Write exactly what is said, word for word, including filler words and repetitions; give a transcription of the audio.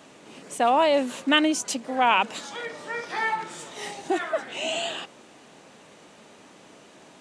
So I have managed to grab